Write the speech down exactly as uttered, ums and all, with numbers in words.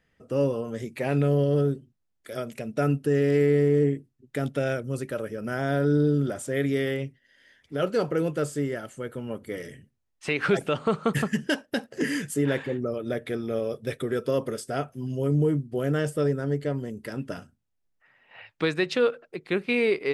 Todo, mexicano, can- cantante, canta música regional, la serie. La última pregunta sí ya fue como que Sí, justo. sí, la que lo, la que lo descubrió todo, pero está muy, muy buena esta dinámica, me encanta. Pues de hecho, creo que